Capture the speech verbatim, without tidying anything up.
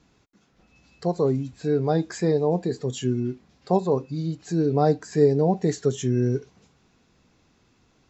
トゾ イーツー マイク性能テスト中。トゾ イーツー マイク性能テスト中。